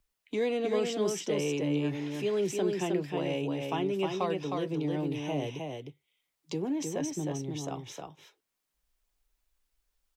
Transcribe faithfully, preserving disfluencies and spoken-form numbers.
You're in an you're emotional, an emotional state, state and you're feeling, feeling some kind of way, and you're finding it hard, it hard to live in your own head. head. Do an assessment, do an assessment on, yourself. on yourself.